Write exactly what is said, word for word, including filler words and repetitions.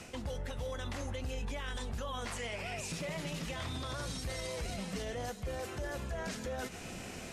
행복하고 난 불행해 가는 건데 재미가 많네.